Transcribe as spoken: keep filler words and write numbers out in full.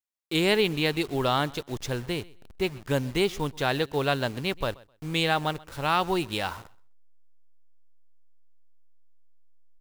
Air India दी उड़ान च उच्छलदे ते गंदे शौचालय कोला लंघने पर मेरा मन खराब होई गेआ हा।